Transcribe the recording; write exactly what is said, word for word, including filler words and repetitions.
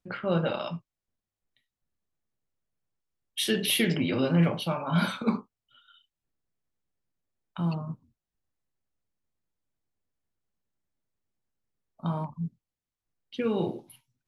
刻的，是去旅游的那种算吗？嗯嗯，就